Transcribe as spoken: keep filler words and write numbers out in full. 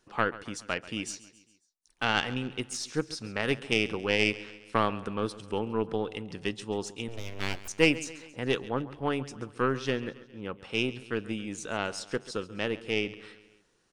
apart piece by piece. Uh, I mean, it strips Medicaid away from the most vulnerable individuals in the United States, and at one point, the version, you know, paid for these uh, strips of Medicaid